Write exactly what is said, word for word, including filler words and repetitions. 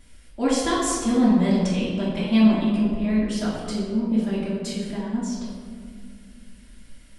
Or stop still and meditate, like the Hamlet you compare yourself to if I go too fast.